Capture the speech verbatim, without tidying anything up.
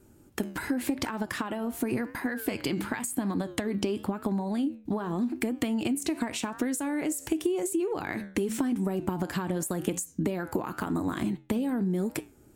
The perfect avocado for your perfect impress them on the third date guacamole? Well, good thing Instacart shoppers are as picky as you are. They find ripe avocados like it's their guac on the line. They are milk